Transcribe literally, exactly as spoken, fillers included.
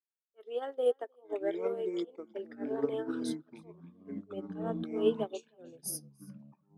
Herrialdeetako gobernuekin elkarlanean jasotako metadatuei dagokionez.